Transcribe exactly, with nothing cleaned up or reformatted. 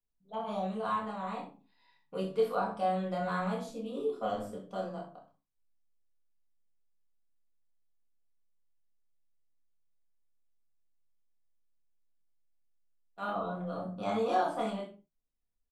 لا، هيعملوا قعدة معاه ويتفقوا على الكلام ده. ما عملش بيه خلاص اتطلق بقى. اه والله، يعني ايه اصلا يبقى